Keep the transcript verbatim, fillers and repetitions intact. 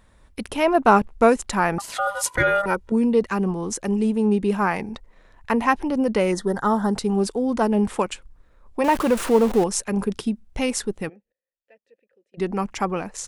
It came about both times, spraying up wounded animals and leaving me behind, and happened in the days when our hunting was all done on foot, when I could afford a horse and could keep pace with him. That difficulty did not trouble us.